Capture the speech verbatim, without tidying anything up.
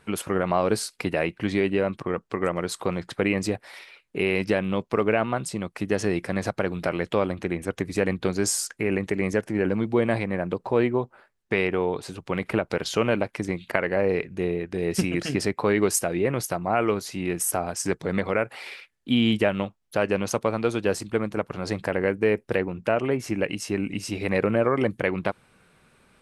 los programadores que ya inclusive llevan progra- programadores con experiencia, eh, ya no programan, sino que ya se dedican es a preguntarle todo a la inteligencia artificial. Entonces, eh, la inteligencia artificial es muy buena generando código, pero se supone que la persona es la que se encarga de, de, de decidir si ese código está bien o está mal o si está, si se puede mejorar. Y ya no, o sea, ya no está pasando eso, ya simplemente la persona se encarga de preguntarle y si, la, y si, el- y si genera un error, le pregunta